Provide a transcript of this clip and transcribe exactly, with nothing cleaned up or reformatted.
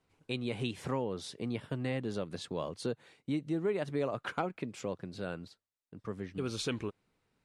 in your Heathrows, in your Hanedas of this world. So you, there really had to be a lot of crowd control concerns and provisions. It was a simple